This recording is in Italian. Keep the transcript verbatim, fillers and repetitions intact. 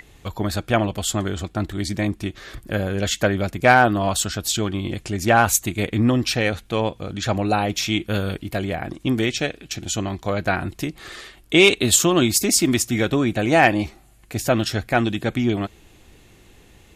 come sappiamo lo possono avere soltanto i residenti eh, della città di Vaticano, associazioni ecclesiastiche e non certo eh, diciamo laici eh, italiani. Invece ce ne sono ancora tanti e, e sono gli stessi investigatori italiani che stanno cercando di capire una